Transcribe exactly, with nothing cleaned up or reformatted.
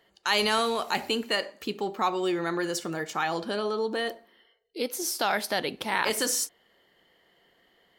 I know, I think that people probably remember this from their childhood a little bit. It's a star-studded cast. It's a...